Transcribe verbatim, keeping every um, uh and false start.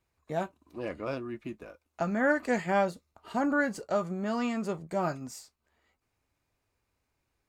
Yeah? Yeah, go ahead and repeat that. America has hundreds of millions of guns.